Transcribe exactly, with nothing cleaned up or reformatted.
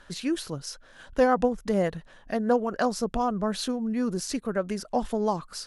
is useless. They are both dead, and no one else upon Barsoom knew the secret of these awful locks.